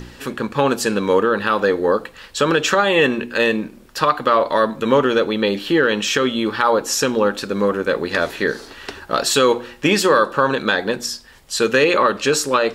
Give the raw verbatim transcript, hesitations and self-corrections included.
different components in the motor and how they work. So I'm going to try and, and talk about our, the motor that we made here and show you how it's similar to the motor that we have here. Uh, so these are our permanent magnets. So they are just like